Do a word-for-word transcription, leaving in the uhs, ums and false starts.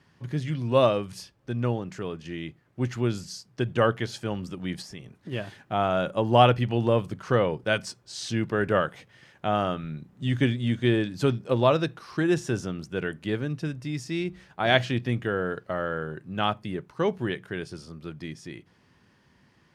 because you loved the Nolan trilogy, which was the darkest films that we've seen. Yeah. Uh, a lot of people love The Crow. That's super dark. Um, you could, you could, so a lot of the criticisms that are given to the D C, I actually think are, are not the appropriate criticisms of D C.